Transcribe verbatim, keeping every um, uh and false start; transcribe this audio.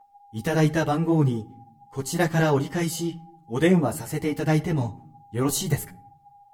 いただいた番号にこちらから折り返しお電話させていただいてもよろしいですか？